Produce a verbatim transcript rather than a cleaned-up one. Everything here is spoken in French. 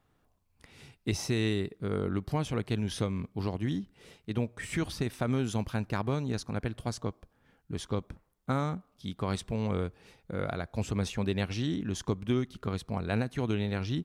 Et c'est euh, le point sur lequel nous sommes aujourd'hui. Et donc, sur ces fameuses empreintes carbone, il y a ce qu'on appelle trois scopes. Le scope un qui correspond euh, euh, à la consommation d'énergie, le scope deux qui correspond à la nature de l'énergie